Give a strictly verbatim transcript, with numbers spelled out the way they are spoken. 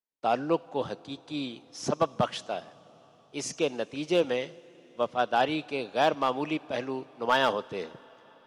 ताल्लुक़ को हकीकी सबब बख्शता है। इसके नतीजे में वफ़ादारी के गैर मामूली पहलू नुमायाँ होते हैं।